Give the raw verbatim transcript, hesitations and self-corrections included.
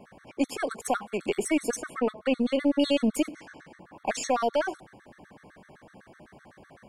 iki yıllık tahlilde ise yüzde sıfır nokta yirmi yedi aşağıda